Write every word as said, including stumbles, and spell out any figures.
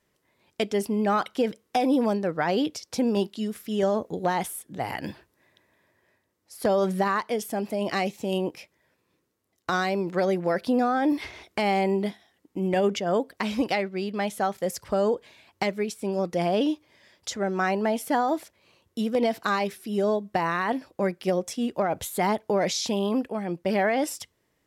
It does not give anyone the right to make you feel less than. So that is something I think I'm really working on. And no joke, I think I read myself this quote every single day to remind myself, even if I feel bad or guilty or upset or ashamed or embarrassed,